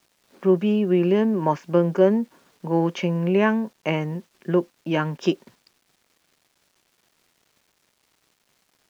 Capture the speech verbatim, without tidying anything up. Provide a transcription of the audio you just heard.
Rudy William Mosbergen Goh Cheng Liang and Look Yan Kit